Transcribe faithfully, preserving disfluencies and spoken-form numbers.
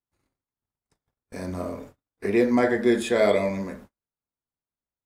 And uh, they didn't make a good shot on him.